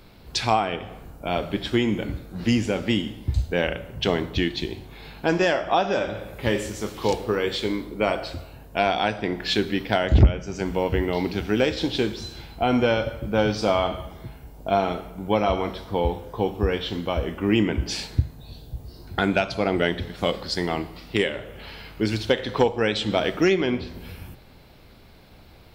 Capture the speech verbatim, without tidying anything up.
tie uh, between them vis-a-vis their joint duty. And there are other cases of cooperation that uh, I think should be characterized as involving normative relationships, and uh, those are uh, what I want to call cooperation by agreement. And that's what I'm going to be focusing on here. With respect to cooperation by agreement,